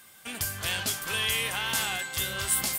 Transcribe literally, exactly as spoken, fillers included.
And we play hard just for